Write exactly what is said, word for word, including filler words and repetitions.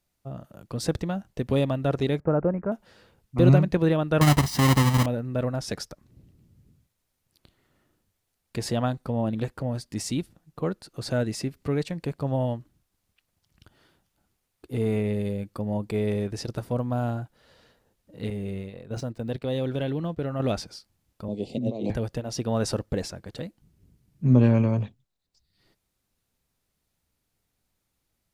con séptima, te puede mandar directo a la tónica, pero uh-huh. también te podría mandar una tercera, te podría mandar una sexta. Que se llaman como en inglés como deceive chords, o sea, deceive progression, que es como eh, como que de cierta forma eh, das a entender que vaya a volver al uno, pero no lo haces. Como que genera vale. esta cuestión así como de sorpresa, ¿cachai? Vale, vale, vale.